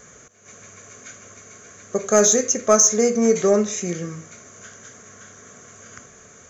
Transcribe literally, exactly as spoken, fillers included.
покажите последний дон фильм